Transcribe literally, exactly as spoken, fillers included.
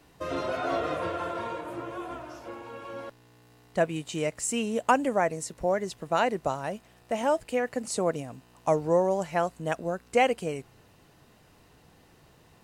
W G X C underwriting support is provided by the Healthcare Consortium, a rural health network dedicated